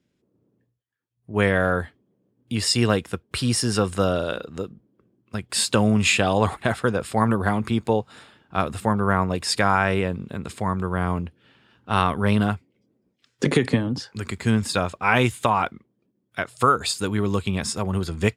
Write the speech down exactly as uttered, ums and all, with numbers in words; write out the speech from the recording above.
where you see like the pieces of the the like stone shell or whatever that formed around people, uh, that formed around like Skye and and that formed around uh, Reyna. The cocoons, the cocoon stuff. I thought at first that we were looking at someone who was a victim.